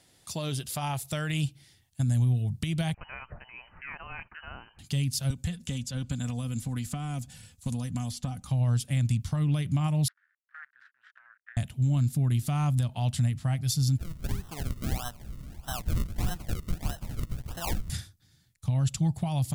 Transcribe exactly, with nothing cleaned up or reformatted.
close at five thirty, and then we will be back. Gates pit gates open at eleven forty-five for the late model stock cars and the pro late models. At one forty-five, they'll alternate practices and cars tour qualifying.